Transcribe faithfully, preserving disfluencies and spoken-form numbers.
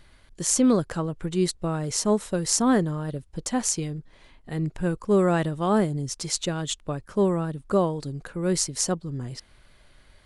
The similar color produced by sulfocyanide of potassium and perchloride of iron is discharged by chloride of gold and corrosive sublimate.